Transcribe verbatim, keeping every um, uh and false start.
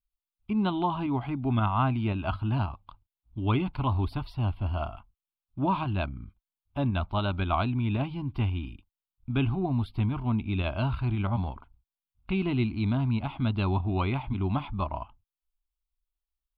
إن الله يحب معالي الأخلاق ويكره سفسافها. واعلم أن طلب العلم لا ينتهي، بل هو مستمر إلى آخر العمر. قيل للإمام أحمد وهو يحمل محبرة: